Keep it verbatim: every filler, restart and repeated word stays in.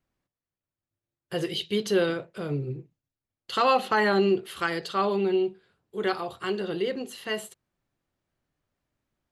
Also, ich biete, ähm, Trauerfeiern, freie Trauungen oder auch andere Lebensfeste